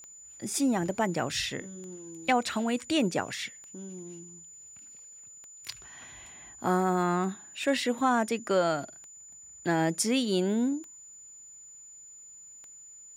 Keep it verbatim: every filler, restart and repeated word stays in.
信仰的绊脚石，要成为垫脚石。嗯，呃，说实话，这个呃指引